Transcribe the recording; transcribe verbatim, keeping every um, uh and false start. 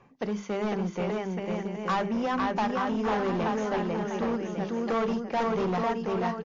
precedentes habían partido de la exactitud histórica de la